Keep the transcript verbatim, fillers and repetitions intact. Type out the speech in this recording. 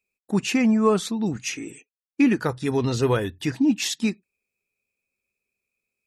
к учению о случае, или, как его называют технически,